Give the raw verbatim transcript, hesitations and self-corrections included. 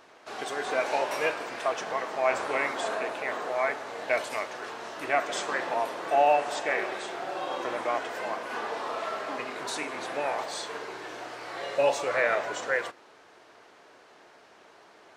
Because there's that old myth, if you touch a butterfly's wings, they can't fly. That's not true. You'd have to scrape off all the scales for them not to fly. And you can see these moths also have this transport.